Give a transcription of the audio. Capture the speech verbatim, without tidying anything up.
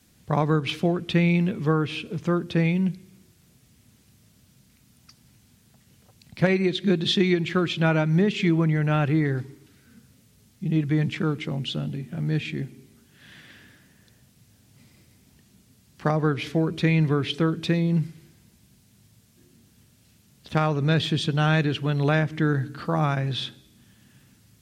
Proverbs fourteen, verse thirteen. Katie, it's good to see you in church tonight. I miss you when you're not here. You need to be in church on Sunday. I miss you. Proverbs fourteen, verse thirteen. The title of the message tonight is When Laughter Cries.